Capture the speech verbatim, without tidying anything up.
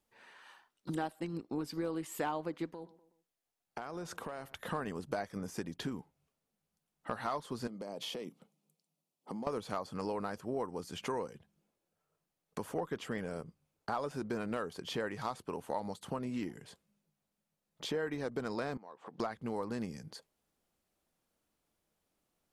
Nothing was really salvageable. Alice Craft Kearney was back in the city, too. Her house was in bad shape. Her mother's house in the Lower Ninth Ward was destroyed. Before Katrina, Alice had been a nurse at Charity Hospital for almost twenty years. Charity had been a landmark for Black New Orleanians.